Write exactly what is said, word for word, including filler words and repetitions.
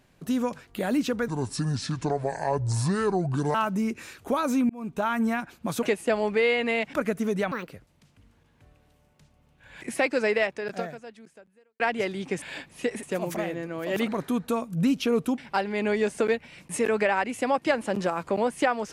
che Alice Petrozzini si trova a zero gradi, quasi in montagna, ma so che stiamo bene perché ti vediamo anche. Sai cosa hai detto? Hai detto eh. la cosa giusta. Zero gradi è lì che stiamo bene noi. È lì. Soprattutto, dicelo tu. Almeno io sto bene. Zero gradi, siamo a Pian San Giacomo, siamo